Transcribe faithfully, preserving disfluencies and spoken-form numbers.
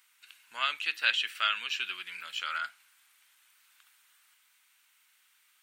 ما هم که تشریف فرما شده بودیم ناچارن.